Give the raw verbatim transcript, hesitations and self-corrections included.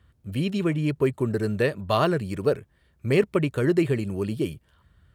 வீதி வழியே போய்க் கொண்டிருந்த பாலர் இருவர் மேற்படி கழுதைகளின் ஒலியை.